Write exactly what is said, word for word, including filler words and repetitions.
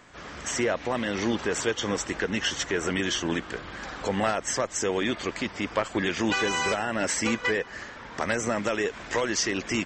Sija plamen žute svečanosti kad nikšićke zamirišu lipe. Ko mlad svat se ovo jutro kiti, pahulje žute s grana, sipe, pa ne znam da li je proljeće ili ti